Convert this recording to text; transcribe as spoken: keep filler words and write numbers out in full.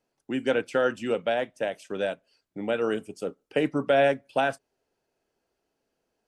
we've got to charge you a bag tax for that, no matter if it's a paper bag, plastic.